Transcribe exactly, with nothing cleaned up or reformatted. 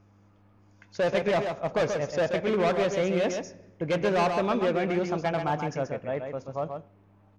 So effectively, of, of course, yes. so effectively what we are saying is, to get this optimum, we are going to use some kind of matching circuit, right, first of all.